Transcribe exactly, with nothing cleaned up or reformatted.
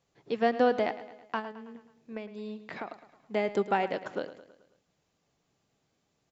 even though there aren't many crowd there to buy the clothes.